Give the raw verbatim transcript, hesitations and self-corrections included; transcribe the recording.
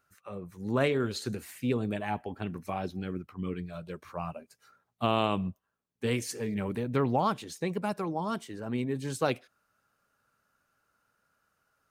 of layers to the feeling that Apple kind of provides whenever they're promoting uh, their product. Um, they, you know, their, their launches. Think about their launches. I mean, it's just like